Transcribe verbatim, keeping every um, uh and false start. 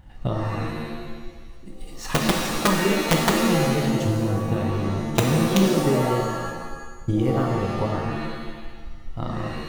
어, 사실 특성이 해주는 게 좀 중요합니다. 이 경기에 대해 이해라는 것과 어,